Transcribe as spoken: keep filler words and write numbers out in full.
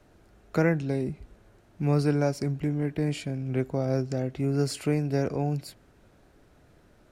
Currently, Mozilla's implementation requires that users train their own